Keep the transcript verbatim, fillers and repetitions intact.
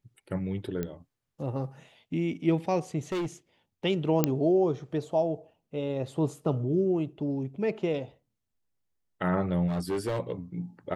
Fica muito legal. Aham. E, e eu falo assim, vocês têm drone hoje? O pessoal é, solicita muito? E como é que é? Ah, não. Às vezes é,